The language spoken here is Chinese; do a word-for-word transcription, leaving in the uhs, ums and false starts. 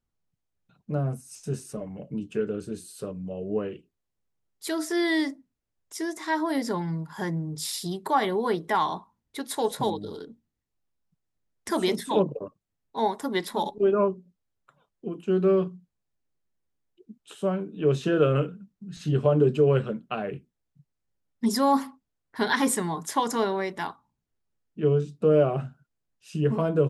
那是什么？你觉得是什么味？就是就是它会有一种很奇怪的味道，就臭什么臭的，特别臭臭臭，的？哦，特别臭。味道，我觉得酸，有些人喜欢的就会很爱。你说很爱什么？臭臭的味道。有，对啊，喜欢的